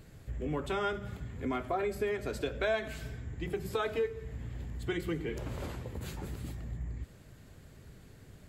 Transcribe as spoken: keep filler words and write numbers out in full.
One more time. In my fighting stance, I step back, defensive side kick, spinning swing kick.